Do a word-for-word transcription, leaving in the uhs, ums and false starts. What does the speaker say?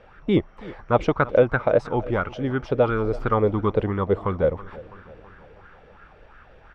I na przykład L T H S O P R, czyli wyprzedaży ze strony długoterminowych holderów.